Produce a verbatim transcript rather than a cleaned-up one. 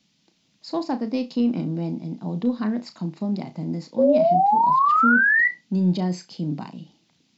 So Saturday came and went, and although hundreds confirmed their attendance, only a handful of true ninjas came by.